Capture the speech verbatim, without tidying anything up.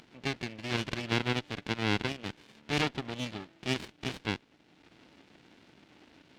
No tendría el reino oro porque no es reino, pero como digo, es esto.